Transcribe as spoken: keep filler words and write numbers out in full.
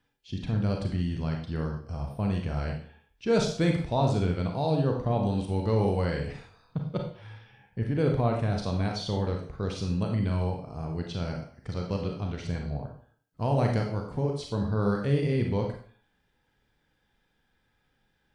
She turned out to be like your uh, funny guy. Just think positive and all your problems will go away. If you did a podcast on that sort of person, let me know, uh, which I, because I'd love to understand more. All I got were quotes from her A A book,